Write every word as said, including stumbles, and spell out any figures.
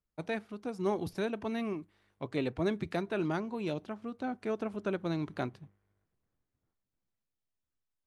Pata de frutas, no. Ustedes le ponen, ok, le ponen picante al mango y a otra fruta. ¿Qué otra fruta le ponen picante?